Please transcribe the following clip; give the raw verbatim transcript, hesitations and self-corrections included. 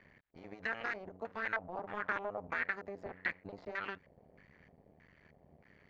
ఈ విధంగా ఇరుక్కుపోయిన బోర్ మోటార్లను బయటకు తీసే టెక్నీషియన్లు